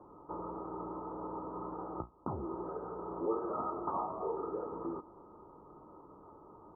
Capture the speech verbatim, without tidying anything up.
What an impossible to do.